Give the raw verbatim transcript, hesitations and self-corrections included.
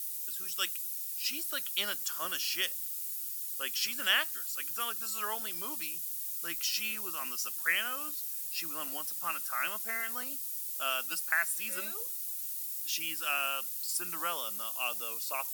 who's like, she's like in a ton of shit. Like, she's an actress. Like, it's not like this is her only movie. Like, she was on The Sopranos. She was on Once Upon a Time, apparently. Uh, this past season. Who? She's uh, Cinderella in the, uh, the soft